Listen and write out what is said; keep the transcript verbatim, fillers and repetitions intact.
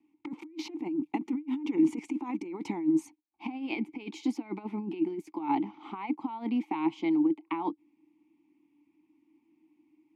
for free shipping and three hundred sixty-five day returns. Hey, it's Paige DeSorbo from Giggly Squad. High quality fashion without